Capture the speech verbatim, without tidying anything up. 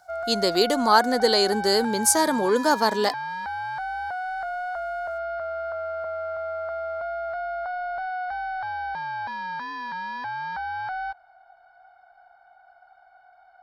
இந்த வீடு மாறினதுல இருந்து மின்சாரம் ஒழுங்கா வரல.